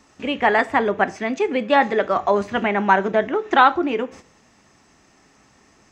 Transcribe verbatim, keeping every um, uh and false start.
degree కళాశాలలో పరిశీలించి విద్యార్థులకు అవసరమైన మరుగుదొడ్లు, త్రాగునీరు